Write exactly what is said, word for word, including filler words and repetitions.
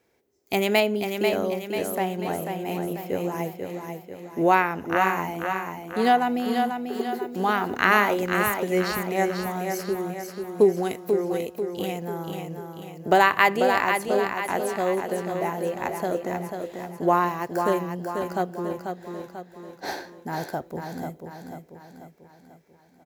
And it made me and it feel made me, the same way. It made me feel like, why am I? You know what I mean? You know what I mean? Why am I in this position? They're the ones who, who went through it. And, um, but I, I did. I, I told, I told them about it. I told them why I couldn't. A couple, not a couple, not a couple.